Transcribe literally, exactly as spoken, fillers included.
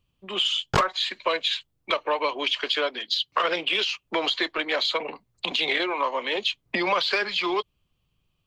dos participantes da prova rústica Tiradentes. Além disso, vamos ter premiação em dinheiro novamente e uma série de outros